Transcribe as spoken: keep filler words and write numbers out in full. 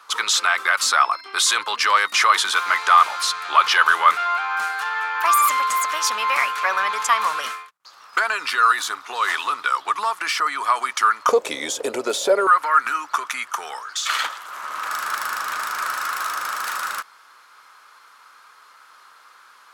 can snag that salad. The simple joy of choices at McDonald's. Lunch, everyone. Prices and participation may vary for a limited time only. Ben and Jerry's employee Linda would love to show you how we turn cookies into the center of our new cookie cores.